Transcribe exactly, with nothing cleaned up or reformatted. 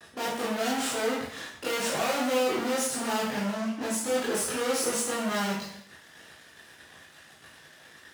Like the merfolk gave all their ears to hearkening, and stood as close as they might.